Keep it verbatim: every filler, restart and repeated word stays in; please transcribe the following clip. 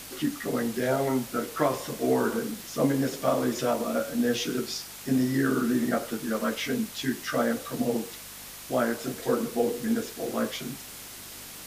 keep going down across the board. And some municipalities have uh, initiatives in the year leading up to the election to try and promote why it's important to vote in municipal elections.